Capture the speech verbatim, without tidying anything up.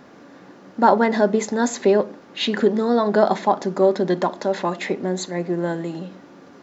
But when her business failed, she could no longer afford to go to the doctor for treatments regularly.